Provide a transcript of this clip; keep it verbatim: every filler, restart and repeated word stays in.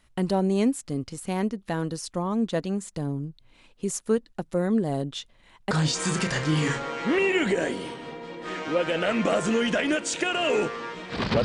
and on the instant his hand had found a strong jutting stone, his foot a firm ledge. 返し続けた理由、見るがいい。我がナンバーズの偉大な力を。